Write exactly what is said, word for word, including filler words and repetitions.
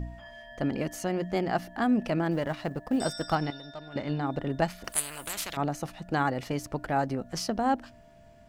ثمانية وتسعين واثنين اف ام. كمان بنرحب بكل أصدقائنا اللي انضموا لنا عبر البث المباشر على صفحتنا على الفيسبوك راديو الشباب.